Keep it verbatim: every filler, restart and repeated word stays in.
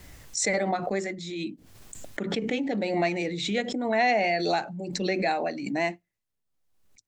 se era uma coisa de... Porque tem também uma energia que não é muito legal ali, né?